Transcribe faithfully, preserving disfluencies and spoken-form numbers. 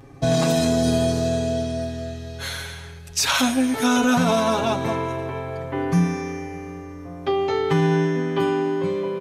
잘 가라